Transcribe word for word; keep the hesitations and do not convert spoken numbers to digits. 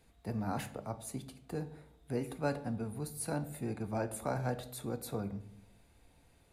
Der Marsch beabsichtigte, weltweit ein Bewusstsein für Gewaltfreiheit zu erzeugen.